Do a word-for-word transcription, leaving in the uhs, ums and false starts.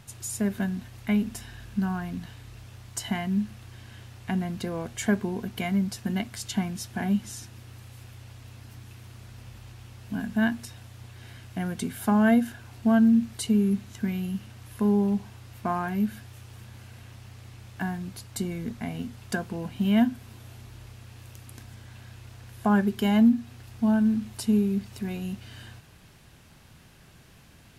seven, eight, nine, ten, and then do our treble again into the next chain space, like that. And we'll do five, one, two, three, four, five, and do a double here. Five again, one, two, three,